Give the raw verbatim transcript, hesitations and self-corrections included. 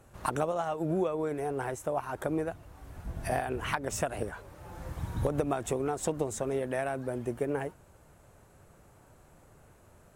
caqabadaha ugu waaweyn ee haysta waxa kamida een xagga sharciga wadama joognaa soddon sano iyo dheeraad baan deganahay